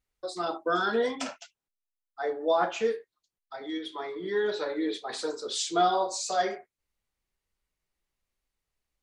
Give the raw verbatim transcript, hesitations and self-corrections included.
it's not burning. I watch it. I use my ears. I use my sense of smell, sight.